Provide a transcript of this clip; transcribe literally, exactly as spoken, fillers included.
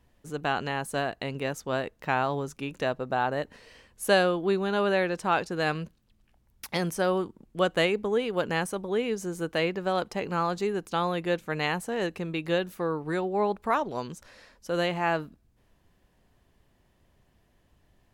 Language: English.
about NASA, and guess what? Kyle was geeked up about it. So we went over there to talk to them. And so what they believe, what NASA believes, is that they develop technology that's not only good for NASA, it can be good for real world problems. So they have